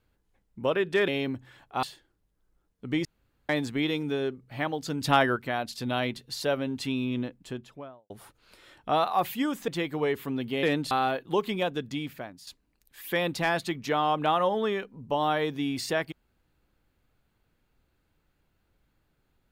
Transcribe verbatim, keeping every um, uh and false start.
but it did aim. Uh, the B C Lions beating the Hamilton Tiger Cats tonight, seventeen to twelve. Uh, a few th- take away from the game. Uh, looking at the defense, fantastic job not only by the second